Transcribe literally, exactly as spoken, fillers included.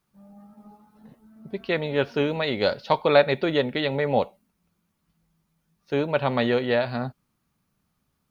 พี่เกมยังจะซื้อมาอีกอะช็อกโกแลตในตู้เย็นก็ยังไม่หมดซื้อมาทำมาเยอะแยะฮะ